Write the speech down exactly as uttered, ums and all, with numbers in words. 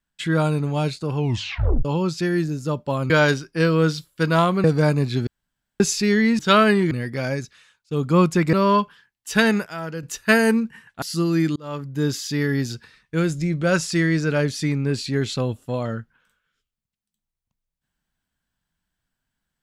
Patreon and watch the whole the whole series is up on, guys. It was phenomenal. Advantage of it. This series, I'm telling you there, guys. So go take it. Oh, ten out of ten. Absolutely loved this series. It was the best series that I've seen this year so far.